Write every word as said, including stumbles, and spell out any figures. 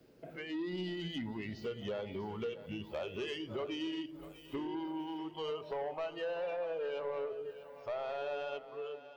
Pays où il se vient nous les plus sages et jolis, toutes sont manières simples.